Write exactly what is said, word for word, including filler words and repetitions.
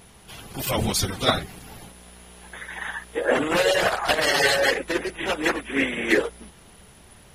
Por favor, secretário. É, é, teve de janeiro de